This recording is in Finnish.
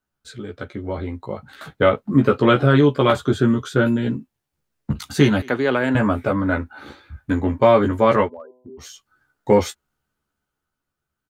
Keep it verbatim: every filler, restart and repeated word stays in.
sille jotakin vahinkoa. Ja mitä tulee tähän juutalaiskysymykseen, niin siinä ehkä vielä enemmän tämmöinen niin kuin Paavin varovaisuus